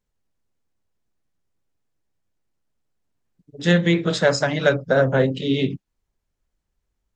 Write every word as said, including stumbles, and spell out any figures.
मुझे भी कुछ ऐसा ही लगता है भाई कि